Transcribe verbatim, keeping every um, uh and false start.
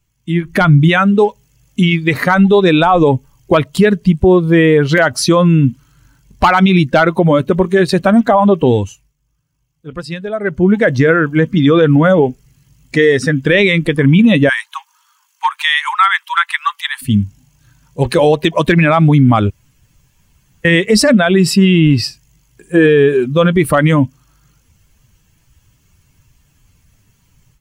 ir cambiando y dejando de lado cualquier tipo de reacción paramilitar como este, porque se están acabando todos. El presidente de la República ayer les pidió de nuevo que se entreguen, que termine ya esto, porque es una aventura que no tiene fin, o que o, te, o terminará muy mal. Eh, ese análisis, eh, don Epifanio,